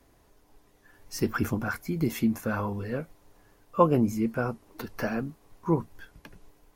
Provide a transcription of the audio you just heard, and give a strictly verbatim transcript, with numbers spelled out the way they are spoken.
Ces prix font partie des Filmfare Awards organisés par The Time Group.